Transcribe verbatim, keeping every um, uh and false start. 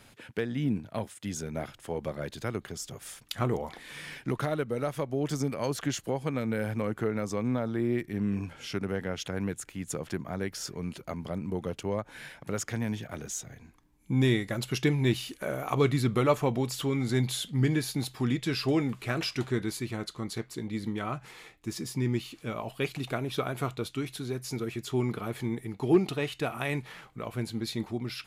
Berlin auf diese Nacht vorbereitet. Hallo Christoph. Hallo. Lokale Böllerverbote sind ausgesprochen an der Neuköllner Sonnenallee, im Schöneberger Steinmetzkiez, auf dem Alex und am Brandenburger Tor. Aber das kann ja nicht alles sein. Nee, ganz bestimmt nicht. Aber diese Böllerverbotszonen sind mindestens politisch schon Kernstücke des Sicherheitskonzepts in diesem Jahr. Das ist nämlich auch rechtlich gar nicht so einfach, das durchzusetzen. Solche Zonen greifen in Grundrechte ein. Und auch wenn es ein bisschen komisch